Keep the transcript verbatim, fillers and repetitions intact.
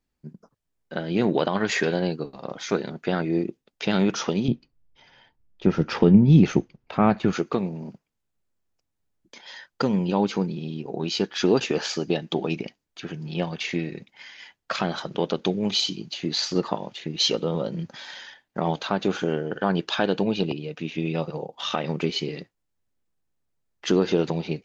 呃，因为我当时学的那个摄影偏向于偏向于纯艺，就是纯艺术，它就是更更要求你有一些哲学思辨多一点，就是你要去看很多的东西，去思考，去写论文，然后它就是让你拍的东西里也必须要有含有这些哲学的东西